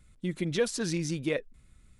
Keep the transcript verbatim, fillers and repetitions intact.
You can just as easy get